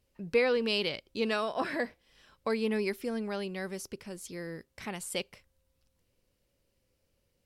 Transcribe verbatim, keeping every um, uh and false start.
barely made it, you know, or, or, you know, you're feeling really nervous because you're kind of sick.